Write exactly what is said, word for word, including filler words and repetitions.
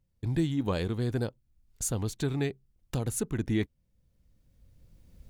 എന്റെ ഈ വയറുവേദന സെമസ്റ്ററിനെ തടസ്സപ്പെടുത്തിയെ